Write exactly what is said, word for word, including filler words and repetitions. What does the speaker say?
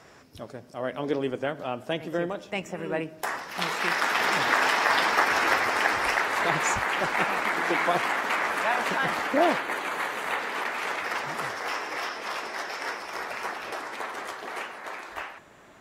Okay. All right. I'm going to leave it there. Um, thank, thank you very you. much. Thanks, everybody. Thanks. Thanks. Good fun. That was fun. Yeah.